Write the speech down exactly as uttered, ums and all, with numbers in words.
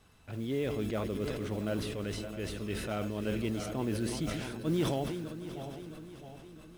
Barnier regarde votre journal sur la situation des femmes en Afghanistan, mais aussi en Iran.